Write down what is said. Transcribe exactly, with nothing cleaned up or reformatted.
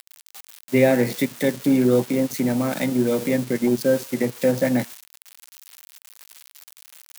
They are restricted to European cinema and European producers, directors and actors.